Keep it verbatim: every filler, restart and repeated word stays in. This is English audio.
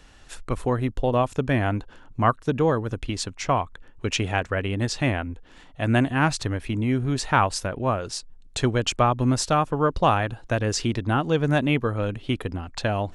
Before he pulled off the band, marked the door with a piece of chalk, which he had ready in his hand, and then asked him if he knew whose house that was, to which Baba Mustapha replied that as he did not live in that neighborhood he could not tell.